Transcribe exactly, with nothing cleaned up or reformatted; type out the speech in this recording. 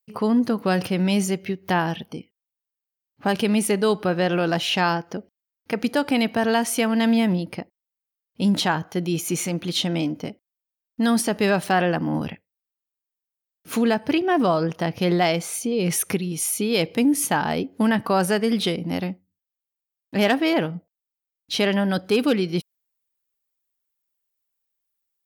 conto qualche mese più tardi. Qualche mese dopo averlo lasciato, capitò che ne parlassi a una mia amica. In chat dissi semplicemente: non sapeva fare l'amore. Fu la prima volta che lessi e scrissi e pensai una cosa del genere. Era vero. C'erano notevoli differenze